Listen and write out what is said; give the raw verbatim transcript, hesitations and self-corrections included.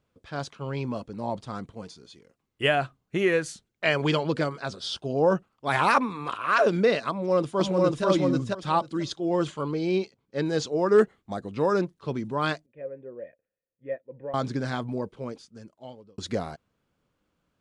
Pass Kareem up in all-time points this year. Yeah, he is. And we don't look at him as a scorer. Like, I'm, I admit, I'm one of the first I'm one of the first one to tell top three scores for me in this order: Michael Jordan, Kobe Bryant, Kevin Durant. Yet LeBron's going to have more points than all of those guys.